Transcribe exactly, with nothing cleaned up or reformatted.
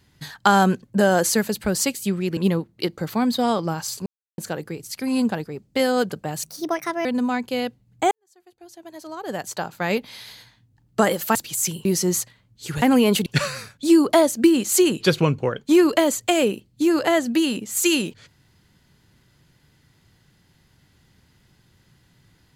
Um, the Surface Pro sixty really, you know, it performs well, it lasts long, it's got a great screen, got a great build, the best keyboard cover in the market, and the Surface Pro seven has a lot of that stuff, right? But if U S B C uses U S finally introduced U S B C. Just one port. U S A, U S B C.